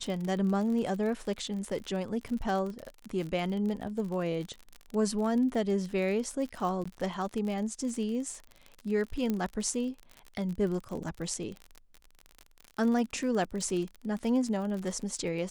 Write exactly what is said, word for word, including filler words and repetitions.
mention that among the other afflictions that jointly compelled the abandonment of the voyage was one that is variously called the healthy man's disease, European leprosy, and biblical leprosy. Unlike true leprosy, nothing is known of this mysterious